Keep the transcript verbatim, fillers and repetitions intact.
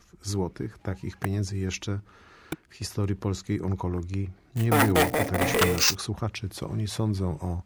złotych. Takich pieniędzy jeszcze w historii polskiej onkologii nie było. Pytaliśmy naszych słuchaczy, co oni sądzą o